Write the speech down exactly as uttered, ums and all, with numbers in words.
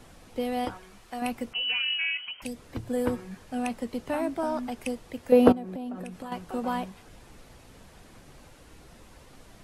be red, or I could, could be blue, or I could be purple, I could be green or pink or black or white.